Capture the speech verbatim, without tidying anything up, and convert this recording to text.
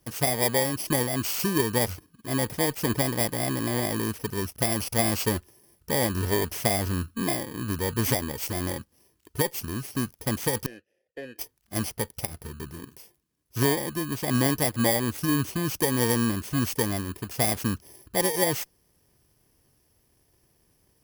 Fahrer wollen schnell ans Ziel, doch wenn er trotzdem kein Rad an in einer Luftvertragsstraße, da die Rotphasen mal wieder besonders lange. Plötzlich liegt Konfetti und ein Spektakel beginnt. So ging es am Montagmorgen vielen Fußgängerinnen und Fußgängern in Cuxhaven bei der ersten